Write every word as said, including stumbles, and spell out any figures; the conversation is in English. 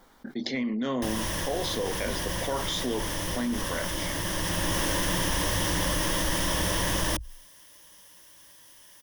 became known also as the Park Slope plane crash.